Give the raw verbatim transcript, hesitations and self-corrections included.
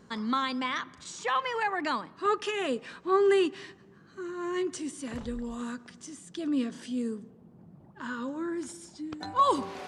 On mind map, show me where we're going. Okay, only uh, I'm too sad to walk. Just give me a few hours. To... Oh!